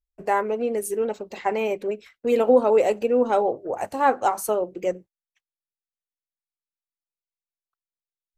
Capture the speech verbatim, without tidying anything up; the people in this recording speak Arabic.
ده عمالين ينزلونا في امتحانات وي- ويلغوها ويأجلوها و- وأتعب أعصاب بجد.